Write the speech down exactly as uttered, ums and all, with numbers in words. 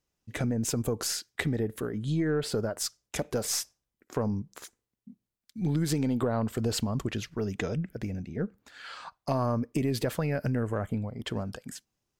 come in. Some folks committed for a year, so that's kept us from f- losing any ground for this month, which is really good at the end of the year. Um, it is definitely a, a nerve-wracking way to run things.